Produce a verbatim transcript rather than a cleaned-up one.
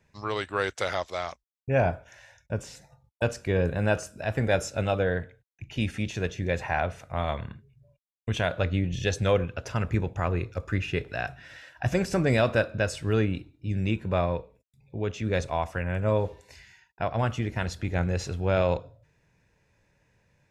really great to have that. Yeah, that's that's good, and that's I think that's another key feature that you guys have, um, which I like you just noted. A ton of people probably appreciate that. I think something else that that's really unique about what you guys offer, and I know I, I want you to kind of speak on this as well.